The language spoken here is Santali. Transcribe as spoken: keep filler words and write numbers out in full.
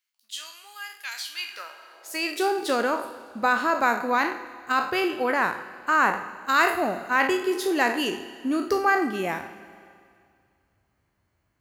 ᱡᱚᱢᱢᱩ ᱟᱨ ᱠᱟᱥᱢᱤᱨ ᱫᱚ ᱥᱤᱨᱡᱚᱱ ᱪᱚᱨᱚᱠ, ᱵᱟᱦᱟ ᱵᱟᱜᱽᱣᱟᱱ, ᱟᱯᱮᱞ ᱚᱲᱟᱜ ᱟᱨ ᱟᱨᱦᱚᱸ ᱟᱹᱰᱤ ᱠᱤᱪᱷᱩ ᱞᱟᱹᱜᱤᱫ ᱧᱩᱛᱩᱢᱟᱱ ᱜᱮᱭᱟ ᱾